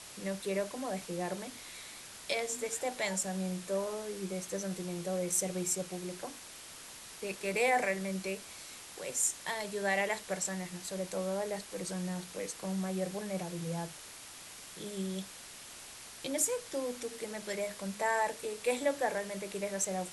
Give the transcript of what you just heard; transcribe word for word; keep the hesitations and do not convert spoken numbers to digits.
no quiero como desligarme, es de este pensamiento y de este sentimiento de servicio público, de querer realmente pues ayudar a las personas, ¿no? Sobre todo a las personas pues con mayor vulnerabilidad. Y, y no sé, tú, tú qué me podrías contar, ¿Qué, qué es lo que realmente quieres hacer a